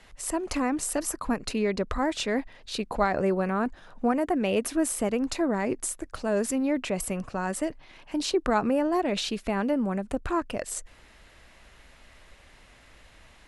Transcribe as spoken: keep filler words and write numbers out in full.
Sometimes subsequent to your departure, she quietly went on, one of the maids was setting to rights the clothes in your dressing closet, and she brought me a letter she found in one of the pockets.